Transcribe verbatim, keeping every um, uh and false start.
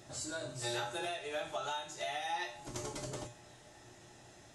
And after that, we went for lunch at